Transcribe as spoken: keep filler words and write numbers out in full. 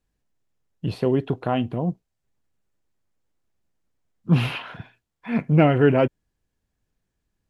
Isso é oito K, então? Não, é verdade.